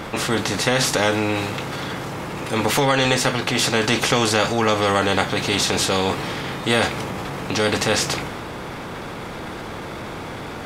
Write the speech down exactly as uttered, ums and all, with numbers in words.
For the test, and, and before running this application I did close out all other running applications, so yeah, enjoy the test.